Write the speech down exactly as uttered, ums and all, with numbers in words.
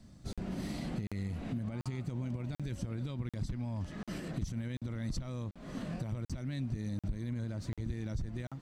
Eh, me parece que esto es muy importante, sobre todo porque hacemos, es un evento organizado transversalmente entre gremios de la C G T y de la C T A,